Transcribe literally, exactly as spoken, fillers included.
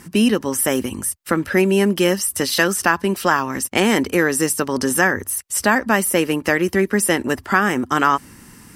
Beatable savings, from premium gifts to show-stopping flowers and irresistible desserts. Start by saving thirty-three percent with Prime on all